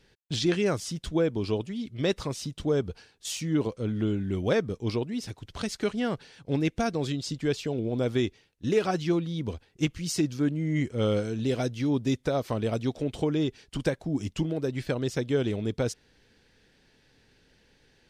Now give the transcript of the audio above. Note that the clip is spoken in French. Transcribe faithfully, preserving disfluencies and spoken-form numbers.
gérer un site web aujourd'hui, mettre un site web sur le, le web aujourd'hui, ça coûte presque rien. On n'est pas dans une situation où on avait les radios libres et puis c'est devenu euh, les radios d'État, enfin les radios contrôlées tout à coup et tout le monde a dû fermer sa gueule et on est pas